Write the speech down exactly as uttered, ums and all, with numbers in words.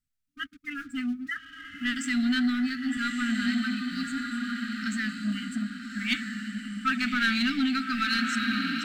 La segunda, la segunda no había pensado para nada en mariposas. O sea, por eso. ¿Por qué? Porque para mí los únicos que vuelan son